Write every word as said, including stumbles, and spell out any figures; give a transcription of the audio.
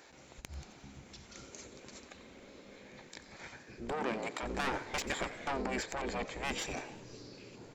Дура, никогда. Эти же пробы использовать вечно.